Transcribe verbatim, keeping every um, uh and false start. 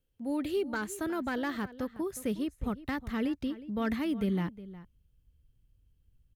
ବୁଢ଼ୀ ବାସନବାଲା ହାତକୁ ସେହି ଫଟା ଥାଳିଟି ବଢ଼ାଇ ଦେଲା।